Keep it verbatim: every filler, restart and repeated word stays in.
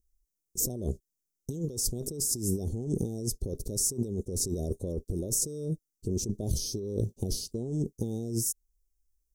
سلام، این قسمت سیزدهم از پادکست دموکراسی در کار پلاس که میشه بخش هشتم از